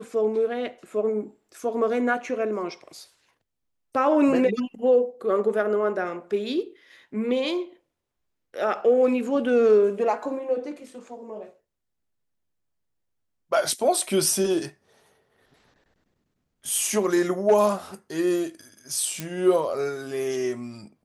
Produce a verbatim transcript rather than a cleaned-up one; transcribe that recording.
formerait, form, formerait naturellement, je pense. Pas au même niveau qu'un gouvernement d'un pays, mais euh, au niveau de, de la communauté qui se formerait. Bah, je pense que c'est sur les lois et sur les,